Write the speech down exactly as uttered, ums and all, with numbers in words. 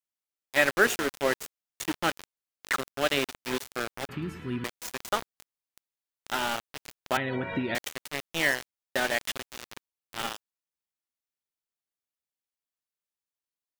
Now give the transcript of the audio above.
anniversary reports two hundred. So one eighty used for Maltese flea makes six hundred. Uh, combine it with the extra ten here without actually